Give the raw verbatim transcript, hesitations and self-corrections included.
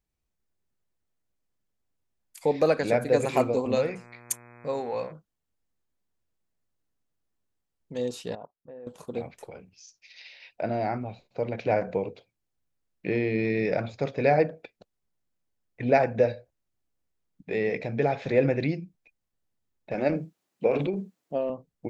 خد بالك عشان اللاعب في ده كذا فيرجيل حد فان دلوقتي. دايك. هو. ماشي يا عم، ادخل طب انت. كويس. انا يا عم هختار لك لاعب برضه. إيه انا اخترت لاعب. اللاعب ده إيه كان بيلعب في ريال مدريد. تمام. برضه. اه.